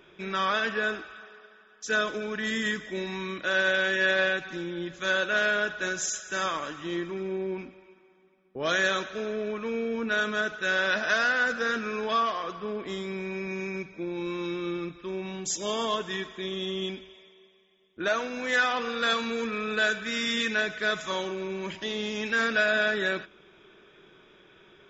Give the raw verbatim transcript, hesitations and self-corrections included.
عجل سأريكم آياتي فلا تستعجلون ويقولون متى هذا الوعد إن كنتم صادقين لو يعلم الذين كفروا حين لا يكون